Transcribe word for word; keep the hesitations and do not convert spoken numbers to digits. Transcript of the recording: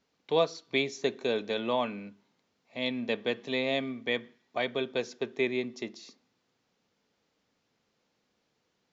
Tuas Bay Circle, the Lawn, and the Bethlehem Bible Presbyterian Church.